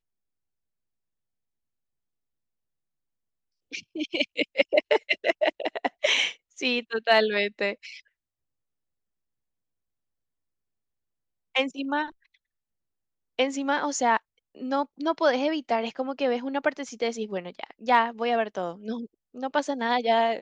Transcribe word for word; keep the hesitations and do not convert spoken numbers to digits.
Sí, totalmente. Encima encima, o sea, no no podés evitar, es como que ves una partecita y decís: "Bueno, ya ya voy a ver todo". No no pasa nada, ya